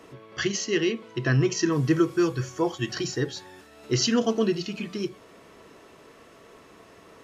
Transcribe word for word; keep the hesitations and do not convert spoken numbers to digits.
Prise serrée est un excellent développeur de force du triceps et si l'on rencontre des difficultés